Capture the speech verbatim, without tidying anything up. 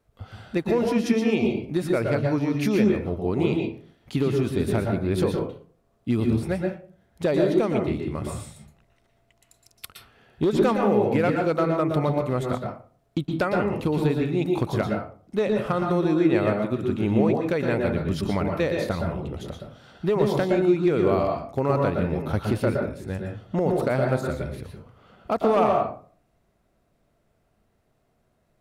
で、今週中に、ですからひゃくごじゅうきゅうえんの方向に軌道修正されていくでしょうということですね。じゃあよじかん見ていきます。よじかんも下落がだんだん止まってきました。一旦強制的にこちら。で、反動で上に上がってくるときにもう一回なんかでぶち込まれて下の方に行きました。でも下に行く勢いはこの辺りでもうかき消されてですね、もう使い果たしたわけですよ。あとは、